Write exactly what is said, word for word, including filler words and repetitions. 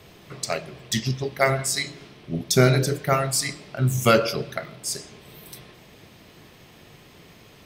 a type of digital currency, alternative currency, and virtual currency.